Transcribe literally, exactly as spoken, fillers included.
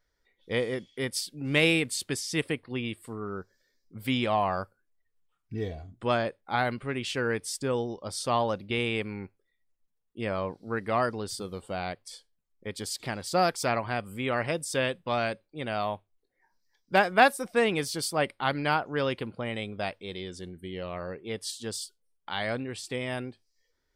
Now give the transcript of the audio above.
It, it it's made specifically for V R. Yeah. But I'm pretty sure it's still a solid game, you know, regardless of the fact. It just kind of sucks. I don't have a V R headset, but, you know, that that's the thing. It's just like, I'm not really complaining that it is in V R. It's just, I understand